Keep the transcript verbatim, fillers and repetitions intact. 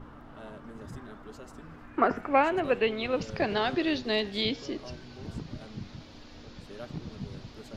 Москва, Новоданиловская набережная, десять.